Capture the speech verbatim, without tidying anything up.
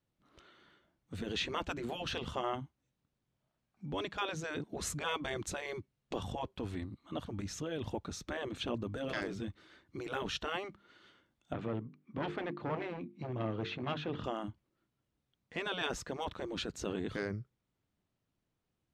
ורשימת הדיוור שלך, בוא נקרא לזה, הושגה באמצעים פחות טובים. אנחנו בישראל, חוק הספאם, אפשר לדבר על איזה מילה או שתיים, אבל באופן עקרוני, אם הרשימה שלך אין עליה הסכמות כמו שצריך, כן.